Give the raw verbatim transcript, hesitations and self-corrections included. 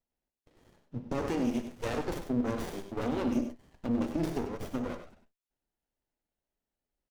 Va tenir llargues converses durant la nit amb la fins de Ross Navarra.